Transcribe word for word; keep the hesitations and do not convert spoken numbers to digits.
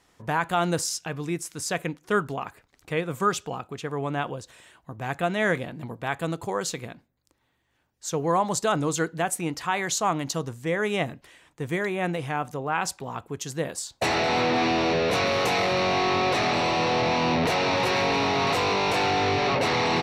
Back on this, I believe it's the second, third block, okay? The verse block, whichever one that was. We're back on there again, then we're back on the chorus again. So we're almost done. Those are that's the entire song until the very end. The very end, they have the last block, which is this.